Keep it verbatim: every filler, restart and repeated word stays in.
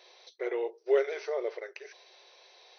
Pero buenísima la franquicia.